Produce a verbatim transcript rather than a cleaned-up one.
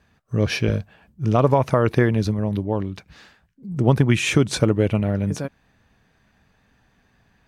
Russia, a lot of authoritarianism around the world. The one thing we should celebrate in Ireland